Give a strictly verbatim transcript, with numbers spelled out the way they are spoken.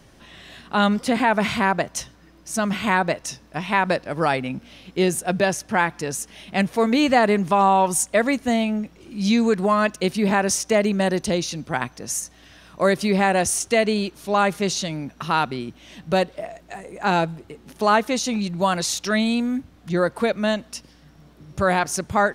Um, to have a habit, some habit, a habit of writing is a best practice. And for me, that involves everything you would want if you had a steady meditation practice, or if you had a steady fly fishing hobby. But uh, uh, fly fishing, you'd want a stream, your equipment, perhaps a partner.